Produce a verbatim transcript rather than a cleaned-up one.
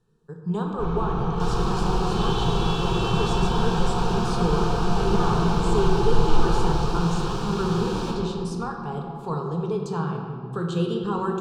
Number one in customer satisfaction versus purchase in store, and now save fifty percent on September limited edition smart bed for a limited time. For J D Power